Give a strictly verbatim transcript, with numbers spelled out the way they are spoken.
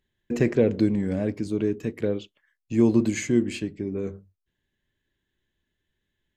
Tekrar dönüyor. Herkes oraya tekrar yolu düşüyor bir şekilde.